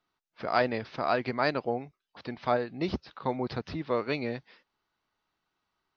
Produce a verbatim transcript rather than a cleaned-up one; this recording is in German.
Für eine Verallgemeinerung auf den Fall nicht kommutativer Ringe